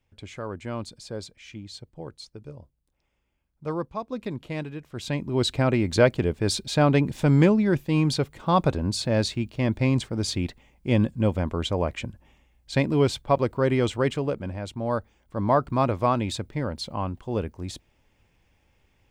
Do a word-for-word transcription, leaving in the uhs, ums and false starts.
Tishaura Jones says she supports the bill. The Republican candidate for Saint Louis County Executive is sounding familiar themes of competence as he campaigns for the seat in November's election. Saint Louis Public Radio's Rachel Lippman has more from Mark Mantovani's appearance on Politically Speaking.